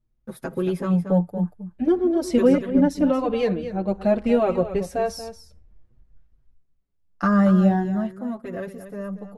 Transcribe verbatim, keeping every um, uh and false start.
obstaculiza un poco. No, no, no, si voy al gimnasio lo hago bien. Hago cardio, hago pesas. Ah, ya, no es como que a veces te da un poco